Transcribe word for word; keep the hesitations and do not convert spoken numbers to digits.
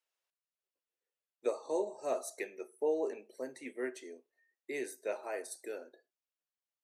The whole husk in the full and plenty virtue is the highest good.